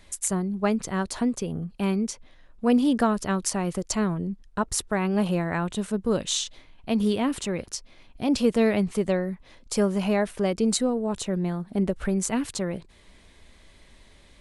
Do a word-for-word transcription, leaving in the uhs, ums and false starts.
son went out hunting, and, when he got outside the town, up sprang a hare out of a bush, and he after it, and hither and thither, till the hare fled into a water-mill, and the prince after it.